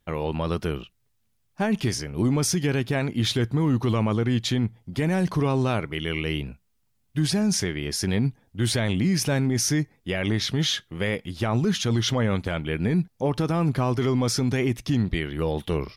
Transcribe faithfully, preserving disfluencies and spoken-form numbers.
olmalıdır. Herkesin uyması gereken işletme uygulamaları için genel kurallar belirleyin. Düzen seviyesinin düzenli izlenmesi, yerleşmiş ve yanlış çalışma yöntemlerinin ortadan kaldırılmasında etkin bir yoldur.